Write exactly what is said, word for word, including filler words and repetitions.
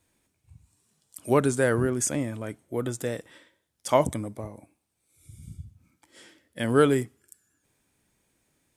what is that really saying? Like, what is that talking about? And really,